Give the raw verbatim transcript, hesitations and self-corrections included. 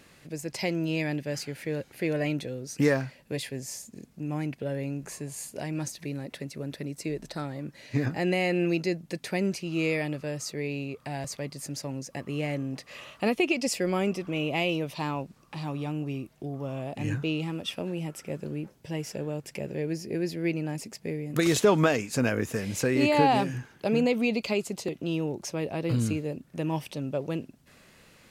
It was the ten-year anniversary of Free, Free Will Angels, yeah. which was mind-blowing because I must have been like twenty-one, twenty-two at the time. Yeah. And then we did the twenty-year anniversary, uh, so I did some songs at the end. And I think it just reminded me, A, of how, how young we all were, and yeah. B, how much fun we had together. We play so well together. It was it was a really nice experience. But you're still mates and everything, so you yeah. could... Yeah. I mean, they relocated to New York, so I, I don't mm. see them, them often, but when...